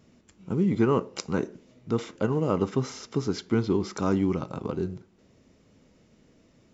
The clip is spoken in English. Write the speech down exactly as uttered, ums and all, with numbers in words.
I mean you cannot like the I know lah the first first experience will scar you lah but then